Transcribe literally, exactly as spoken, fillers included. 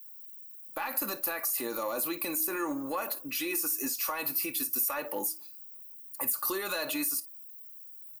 Back to the text here, though, as we consider what Jesus is trying to teach his disciples, it's clear that Jesus